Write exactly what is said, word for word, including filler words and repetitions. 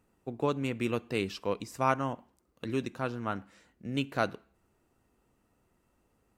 kogod mi je bilo teško i stvarno, ljudi, kažem vam, nikad